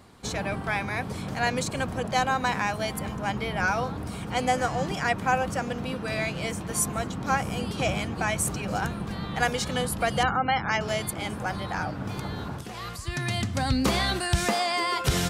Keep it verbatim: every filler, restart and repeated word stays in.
Shadow primer, and I'm just going to put that on my eyelids and blend it out. And then the only eye product I'm going to be wearing is the Smudge Pot and Kitten by Stila. And I'm just going to spread that on my eyelids and blend it out. Remember it.